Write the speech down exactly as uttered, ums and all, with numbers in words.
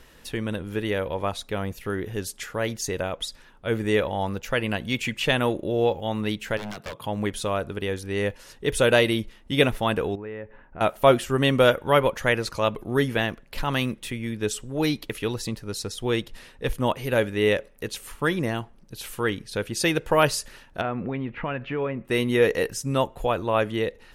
two-minute video of us going through his trade setups over there on the Trading Nut YouTube channel or on the trading nut dot com website. The video's there. Episode eighty, you're going to find it all there. Uh, folks, remember, Robot Traders Club revamp coming to you this week, if you're listening to this this week. If not, head over there. It's free now. It's free. So if you see the price um, when you're trying to join, then you're, it's not quite live yet.